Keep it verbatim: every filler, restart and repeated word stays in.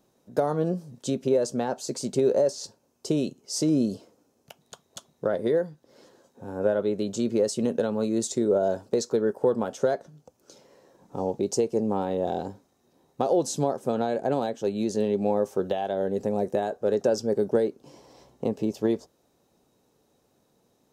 Garmin G P S Map sixty-two S T C right here. Uh, that'll be the G P S unit that I'm going to use to uh, basically record my trek. I will be taking my uh, my old smartphone. I, I don't actually use it anymore for data or anything like that, but it does make a great M P three